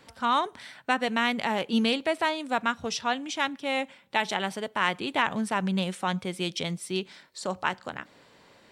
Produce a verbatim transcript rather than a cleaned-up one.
کام و به من ایمیل بزنید و من خوشحال میشم که در جلسات بعدی در اون زمینه فانتزی جنسی صحبت کنم.